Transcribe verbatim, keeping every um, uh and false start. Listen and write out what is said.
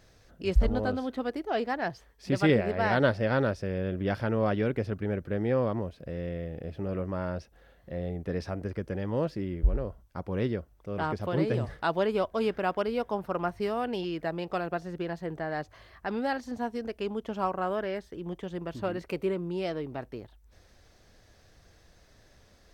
¿Y estáis Estamos... notando mucho apetito? ¿Hay ganas sí, de sí, participar? Sí, hay ganas, hay ganas. El viaje a Nueva York, que es el primer premio, vamos, eh, es uno de los más eh, interesantes que tenemos y, bueno, a por ello, todos a los que se apunten. Ello, a por ello. Oye, pero a por ello con formación y también con las bases bien asentadas. A mí me da la sensación de que hay muchos ahorradores y muchos inversores uh-huh. que tienen miedo a invertir.